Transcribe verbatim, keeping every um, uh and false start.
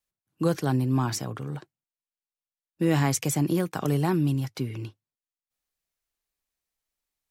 Gotlannin maaseudulla. Myöhäiskesän ilta oli lämmin ja tyyni.